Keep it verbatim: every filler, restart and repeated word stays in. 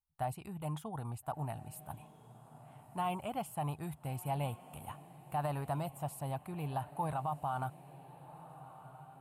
täyttäisi yhden suurimmista unelmistani. Näin edessäni yhteisiä leikkejä, kävelyitä metsässä ja kylillä koira vapaana,